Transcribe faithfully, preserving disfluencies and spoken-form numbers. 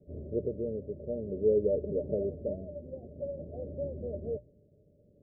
What they're doing is they're trying to wear out your whole thing.